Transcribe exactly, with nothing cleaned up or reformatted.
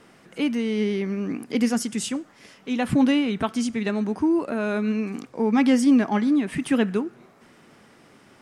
et des, et des institutions. Et il a fondé, et il participe évidemment beaucoup, euh, au magazine en ligne Futur Hebdo,